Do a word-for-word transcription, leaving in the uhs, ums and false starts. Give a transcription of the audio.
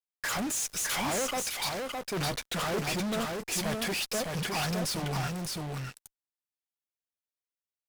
Kranz ist verheiratet, verheiratet und hat drei Kinder, drei Kinder, zwei Töchter, zwei Töchter und einen Sohn. Einen Sohn.